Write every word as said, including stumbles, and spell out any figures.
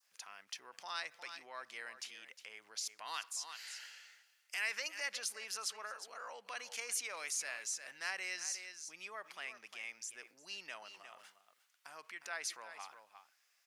time to reply, but you are guaranteed a response. And I think that just leaves us what our, what our old buddy Casey always says, and that is, when you are playing the games that we know and love, I hope your dice roll hot.